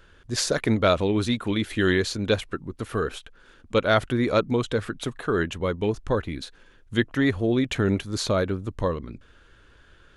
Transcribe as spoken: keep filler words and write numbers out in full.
The second battle was equally furious and desperate with the first, but after the utmost efforts of courage by both parties, victory wholly turned to the side of the Parliament.